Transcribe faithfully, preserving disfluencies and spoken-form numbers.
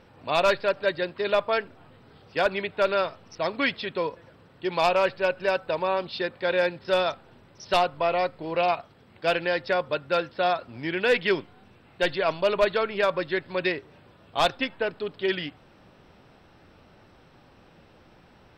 महाराष्ट्रातल्या जनतेला पण या निमित्तानं सांगू इच्छितो की महाराष्ट्रातल्या तमाम शेतकऱ्यांचा सात बारा कोरा करण्याच्या बद्दलचा निर्णय घेऊन त्याची अंमलबजावणी या बजेटमध्ये आर्थिक तरतूद केली